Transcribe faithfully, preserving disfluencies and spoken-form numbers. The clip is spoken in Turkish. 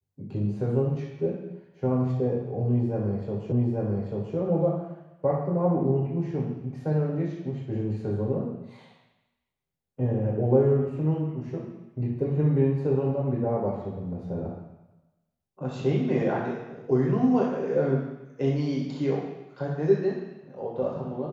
ikinci sezonu çıktı. Şu an işte onu izlemeye çalışıyorum, izlemeye çalışıyorum. O da baktım abi unutmuşum. iki sene önce çıkmış birinci sezonu. Ee, olay örgüsünü unutmuşum. Gittim şimdi birinci sezondan bir daha başladım mesela. A, Şey mi yani oyunun mu e, en iyi iki o- kaç ne dedin? O da tam olarak.